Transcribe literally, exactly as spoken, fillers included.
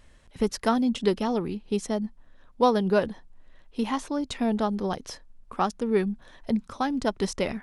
"If it's gone into the gallery," he said, "well and good." He hastily turned on the lights, crossed the room, and climbed up the stair.